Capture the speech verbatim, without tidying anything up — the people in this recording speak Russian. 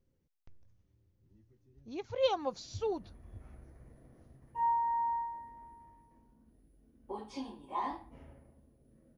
Ефремов, суд! 오 층입니다.